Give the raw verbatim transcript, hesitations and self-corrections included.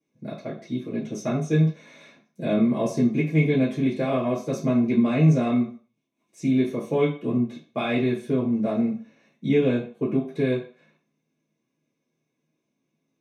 attraktiv und interessant sind. Ähm, aus dem Blickwinkel natürlich daraus, dass man gemeinsam Ziele verfolgt und beide Firmen dann ihre Produkte